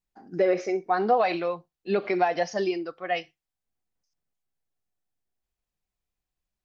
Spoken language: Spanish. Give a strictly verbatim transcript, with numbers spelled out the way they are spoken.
De vez en cuando bailo lo que vaya saliendo por ahí.